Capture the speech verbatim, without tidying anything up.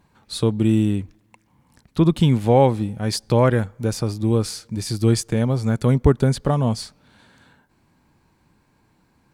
sobre tudo que envolve a história dessas duas, desses dois temas, né, tão importantes para nós.